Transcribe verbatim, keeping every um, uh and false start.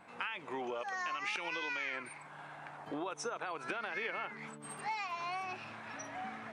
I grew up, and I'm showing little man what's up, how it's done out here, huh?